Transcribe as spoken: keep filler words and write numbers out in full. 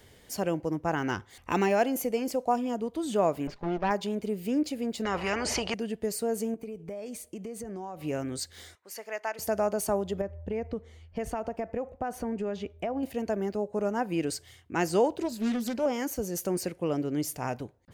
sarampo no Paraná. A maior incidência ocorre em adultos jovens, com idade entre vinte e vinte e nove anos, seguido de pessoas entre dez e dezenove anos. O secretário estadual da Saúde, Beto Preto, ressalta que a preocupação de hoje é o enfrentamento ao coronavírus, mas outros vírus e doenças estão circulando no estado.